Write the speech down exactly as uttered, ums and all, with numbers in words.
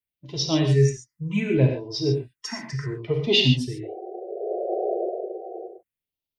emphasizes new levels of tactical proficiency.